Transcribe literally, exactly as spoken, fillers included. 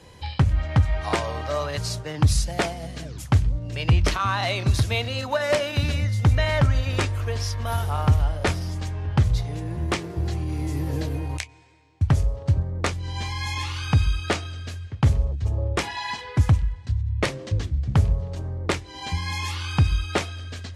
Although it's been said many times, many ways, Merry Christmas to you.